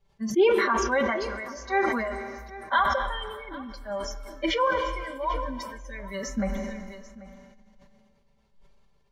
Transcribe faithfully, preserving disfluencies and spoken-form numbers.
The same password that you registered with after filling in your details if you want to stay logged into the service.